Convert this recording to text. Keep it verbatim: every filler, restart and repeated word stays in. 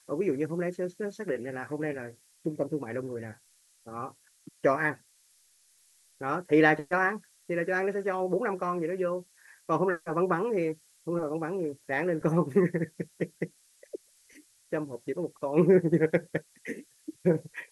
Ờ, ví dụ như hôm nay sẽ xác định là hôm nay là trung tâm thương mại đông người nè, đó cho ăn, đó thì là cho ăn, thì là cho ăn, nó sẽ cho bốn năm con gì đó vô. Còn hôm nào vắng vắng thì hôm nào vắng vắng thì ráng lên con. Trăm hộp chỉ có một con.